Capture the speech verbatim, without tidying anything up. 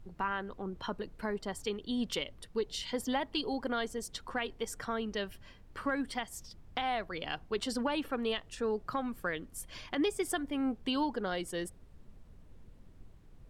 ban on public protest in Egypt, which has led the organisers to create this kind of protest area, which is away from the actual conference. And this is something the organisers